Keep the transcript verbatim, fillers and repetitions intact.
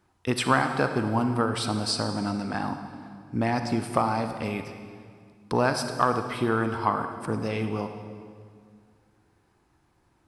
It's wrapped up in one verse on the Sermon on the Mount, Matthew five eight. Blessed are the pure in heart, for they will